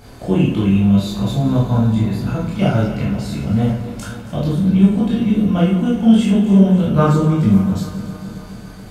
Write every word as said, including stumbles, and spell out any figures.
濃いと言いますか、そんな感じです。はっきり入ってますよね。あと、横で、まあ、よくよくこの白黒の画像を見てみます。